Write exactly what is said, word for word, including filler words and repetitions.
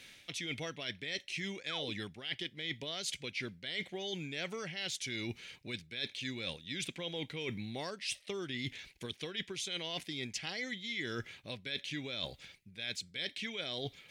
Brought to you in part by BetQL. Your bracket may bust, but your bankroll never has to with BetQL. Use the promo code March thirty for thirty percent off the entire year of BetQL. That's BetQL,